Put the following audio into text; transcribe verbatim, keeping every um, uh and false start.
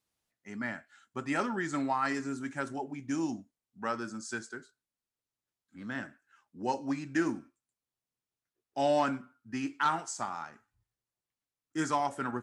Amen. But the other reason why is, is because what we do, brothers and sisters, amen, what we do on the outside is often a